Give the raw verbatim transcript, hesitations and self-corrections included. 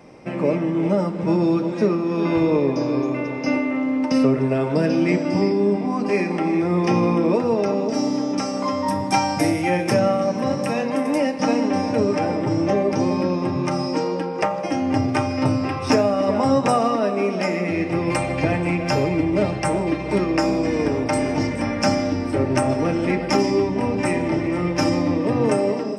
కొన్న పూతు స్వర్ణమల్లి పూదెన్నో ప్రియగామ కన్య కంటురన్నుగో శ్యామవాణి లేదు కని కొన్న పూతు స్వర్ణమల్లి పూదెన్నో